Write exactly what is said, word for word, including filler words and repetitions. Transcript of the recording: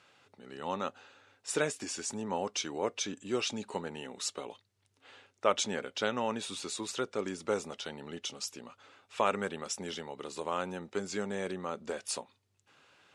miliona, sresti se s njima oči u oči još nikome nije uspelo. Tačnije rečeno, oni su se susretali s beznačajnim ličnostima, farmerima s nižim obrazovanjem, penzionerima, decom.